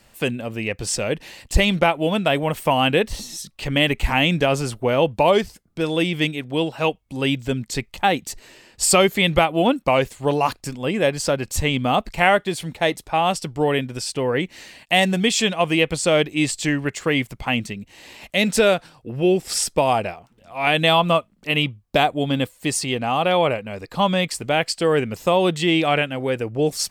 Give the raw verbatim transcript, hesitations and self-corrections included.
of the episode. Team Batwoman, they want to find it. Commander Kane does as well, both believing it will help lead them to Kate. Sophie and Batwoman, both reluctantly, they decide to team up. Characters from Kate's past are brought into the story, and the mission of the episode is to retrieve the painting. Enter Wolf Spider. I, now, I'm not any Batwoman aficionado. I don't know the comics, the backstory, the mythology. I don't know where the Wolf